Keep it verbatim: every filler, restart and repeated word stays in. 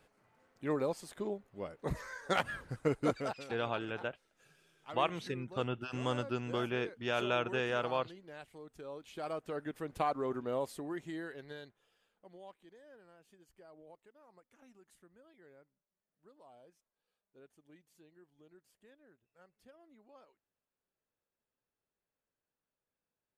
You know what else is cool? What? İşleri halleder. Var mı senin tanıdığın, manıdığın böyle bir yerlerde yer var? Shout out to our good friend Todd Rodermel. So we're here and then I'm walking in and I see this guy walking on. I'm like, God, he looks familiar. And I realized that it's the lead singer of Lynyrd Skynyrd. I'm telling you what.